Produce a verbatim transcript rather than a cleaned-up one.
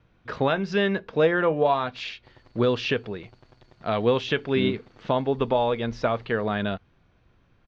Clemson player to watch, Will Shipley. Uh, Will Shipley mm. fumbled the ball against South Carolina.